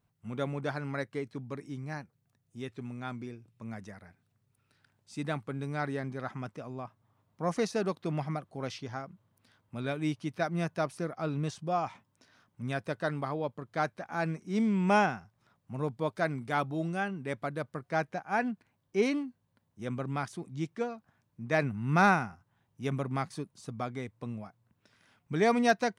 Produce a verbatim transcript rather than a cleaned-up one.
Mudah-mudahan mereka itu beringat, iaitu mengambil pengajaran. Sidang pendengar yang dirahmati Allah, Profesor Doktor Muhammad Quraish Shihab melalui kitabnya Tafsir Al-Misbah menyatakan bahawa perkataan imma merupakan gabungan daripada perkataan in yang bermaksud jika dan ma yang bermaksud sebagai penguat. Beliau menyatakan